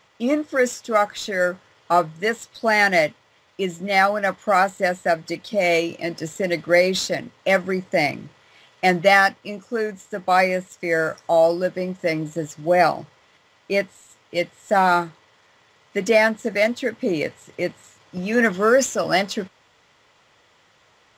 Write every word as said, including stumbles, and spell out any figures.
infrastructure of this planet is now in a process of decay and disintegration, everything. And that includes the biosphere, all living things as well. It's, it's uh, the dance of entropy. It's, it's universal entropy.